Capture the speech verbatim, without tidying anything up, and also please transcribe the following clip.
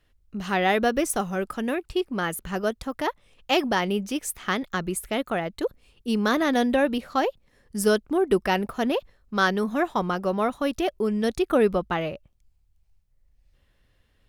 ভাড়াৰ বাবে চহৰখনৰ ঠিক মাজভাগত থকা এক বাণিজ্যিক স্থান আৱিষ্কাৰ কৰাটো ইমান আনন্দৰ বিষয় য'ত মোৰ দোকানখনে মানুহৰ সমাগমৰ সৈতে উন্নতি কৰিব পাৰে।